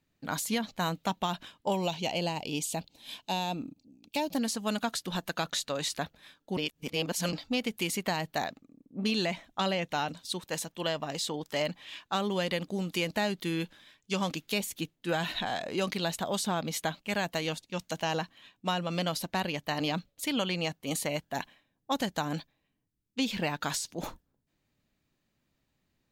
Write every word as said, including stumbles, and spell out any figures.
asia. Tämä on tapa olla ja elää iissä. Ähm, käytännössä vuonna kaksituhattakaksitoista, kun mietittiin sitä, että mille aletaan suhteessa tulevaisuuteen. Alueiden, kuntien täytyy johonkin keskittyä, äh, jonkinlaista osaamista kerätä, jotta täällä maailman menossa pärjätään. Ja silloin linjattiin se, että otetaan vihreä kasvu